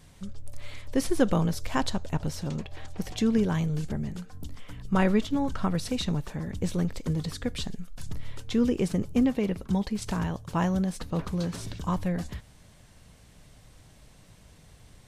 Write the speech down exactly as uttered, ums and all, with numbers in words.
This is a bonus catch-up episode with Julie Lyon Lieberman. My original conversation with her is linked in the description. Julie is an innovative multi-style violinist, vocalist, author,